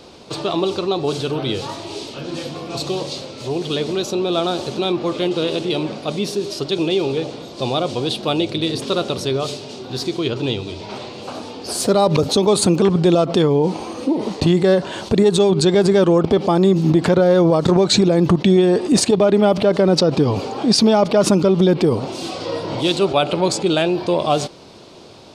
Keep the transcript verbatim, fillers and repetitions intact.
इस पर अमल करना बहुत ज़रूरी है, उसको रूल रेगुलेशन में लाना इतना इम्पोर्टेंट है। यदि हम अभी से सजग नहीं होंगे तो हमारा भविष्य पाने के लिए इस तरह तरसेगा जिसकी कोई हद नहीं होगी। सर, आप बच्चों को संकल्प दिलाते हो, ठीक है, पर ये जो जगह जगह रोड पे पानी बिखर रहा है, वाटर बॉक्स की लाइन टूटी हुई है, इसके बारे में आप क्या कहना चाहते हो? इसमें आप क्या संकल्प लेते हो? ये जो वाटर बॉक्स की लाइन तो आज